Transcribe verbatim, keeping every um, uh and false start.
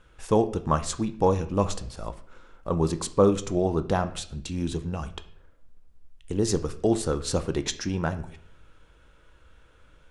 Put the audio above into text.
thought that my sweet boy had lost himself, and was exposed to all the damps and dews of night. Elizabeth also suffered extreme anguish.